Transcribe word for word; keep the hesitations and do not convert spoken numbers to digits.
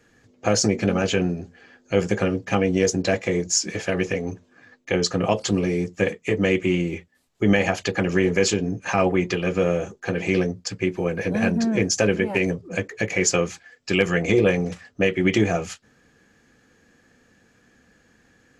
personally can imagine over the kind of coming years and decades, if everything goes kind of optimally, that it may be, we may have to kind of re-envision how we deliver kind of healing to people. And, and, mm-hmm. and instead of it yeah. being a, a case of delivering healing, maybe we do have